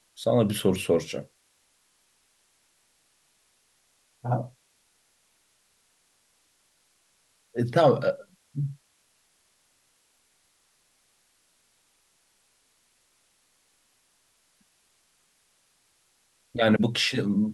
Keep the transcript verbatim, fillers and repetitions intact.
Sana bir soru soracağım. Ha, e, tamam. e, Yani bu kişi